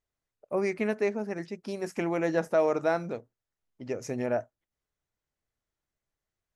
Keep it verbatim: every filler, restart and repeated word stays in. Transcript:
Obvio que no te dejo hacer el check-in, es que el vuelo ya está abordando. Y yo, señora,